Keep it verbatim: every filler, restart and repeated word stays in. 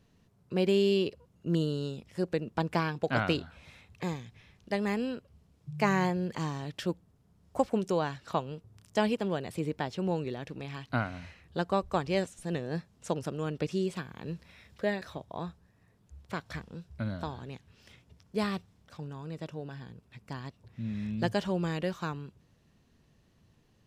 ไม่ได้มีคือเป็นปานกลางปกติอ่าดังนั้นการอ่าถูกควบคุมตัวของเจ้าหน้าที่ตำรวจเนี่ยสี่สิบแปดชั่วโมงอยู่แล้วถูกไหมคะอ่าแล้วก็ก่อนที่จะเสนอส่งสำนวนไปที่ศาลเพื่อขอฝากขังต่อเนี่ยญาติของน้องเนี่ยจะโทรมาหาการ์ดแล้วก็โทรมาด้วยความ